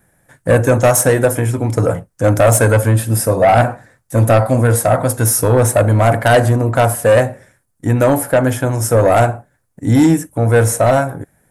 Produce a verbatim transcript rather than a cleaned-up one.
É tentar sair da frente do computador, tentar sair da frente do celular, tentar conversar com as pessoas, sabe? Marcar de ir num café e não ficar mexendo no celular e conversar.